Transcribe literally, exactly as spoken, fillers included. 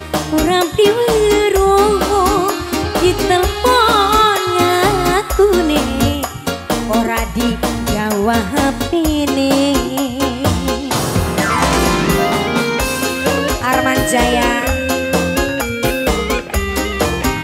Orang piwiro ditelepon ngatune ora dijawab hapine. Arman Jaya